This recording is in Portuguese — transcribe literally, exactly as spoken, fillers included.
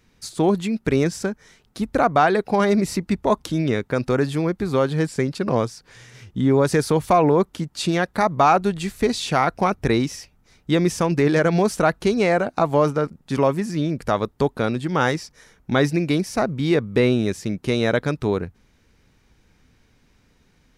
assessor de imprensa que trabalha com a M C Pipoquinha, cantora de um episódio recente nosso. E o assessor falou que tinha acabado de fechar com a Tracy e a missão dele era mostrar quem era a voz da, de Lovezinho, que estava tocando demais, mas ninguém sabia bem assim, quem era a cantora.